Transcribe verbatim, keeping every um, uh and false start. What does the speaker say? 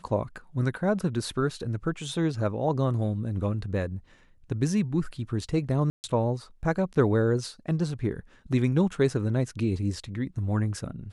Clock. When the crowds have dispersed and the purchasers have all gone home and gone to bed, the busy booth-keepers take down their stalls, pack up their wares, and disappear, leaving no trace of the night's gaieties to greet the morning sun.